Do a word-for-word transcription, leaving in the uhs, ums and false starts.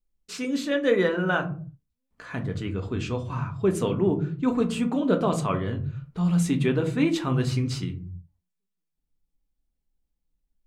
新生的人了。看着这个会说话、会走路又会鞠躬的稻草人， Dorothy 觉得非常的新奇。